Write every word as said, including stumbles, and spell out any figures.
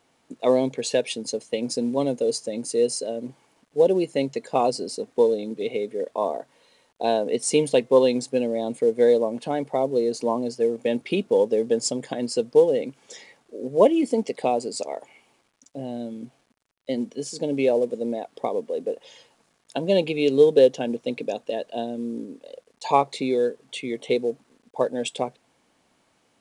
our own perceptions of things, and one of those things is, um, what do we think the causes of bullying behavior are? Uh, it seems like bullying's been around for a very long time, probably as long as there have been people, there have been some kinds of bullying. What do you think the causes are? Um, and this is going to be all over the map probably, but I'm going to give you a little bit of time to think about that. Um, talk to your to your table partners, talk